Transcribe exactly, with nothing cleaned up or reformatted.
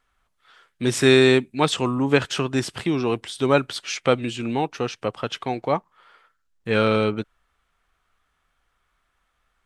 Mais c'est moi sur l'ouverture d'esprit où j'aurais plus de mal parce que je suis pas musulman, tu vois, je suis pas pratiquant ou quoi. Et euh,